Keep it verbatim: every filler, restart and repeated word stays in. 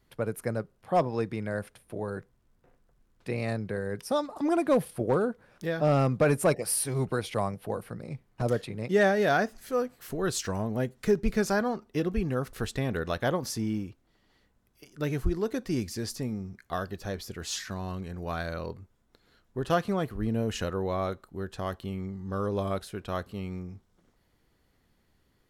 but it's going to probably be nerfed for standard. So I'm, I'm going to go four. Yeah. Um, but it's like a super strong four for me. How about you, Nate? Yeah, yeah. I feel like four is strong. Like, cause, because I don't, it'll be nerfed for standard. Like, I don't see, like, if we look at the existing archetypes that are strong in Wild, we're talking like Reno, Shudderwock, we're talking Murlocs, we're talking